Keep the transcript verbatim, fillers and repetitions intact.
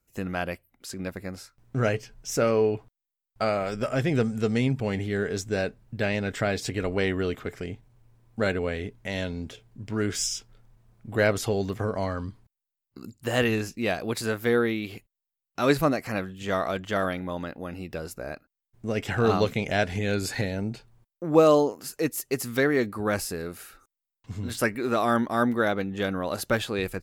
thematic significance. Right. So uh, the, I think the the main point here is that Diana tries to get away really quickly, right away, and Bruce grabs hold of her arm. That is, yeah, which is a very... I always found that kind of jar, a jarring moment when he does that. Like her um, looking at his hand? Well, it's it's very aggressive. Mm-hmm. Just like the arm arm grab in general, especially if it's